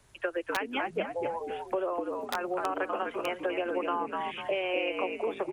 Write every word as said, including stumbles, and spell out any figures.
de España o por algunos reconocimientos y algunos eh, concursos